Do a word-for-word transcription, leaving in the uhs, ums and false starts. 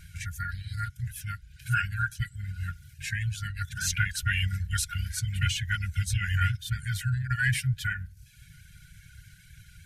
which are very happen if you're there to uh, change the elected states being in Wisconsin, Michigan, and Pennsylvania. So is her motivation to